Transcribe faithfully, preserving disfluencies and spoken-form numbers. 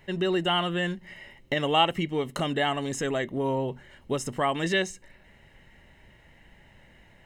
and Billy Donovan, and a lot of people have come down on me and say, like, well, what's the problem? It's just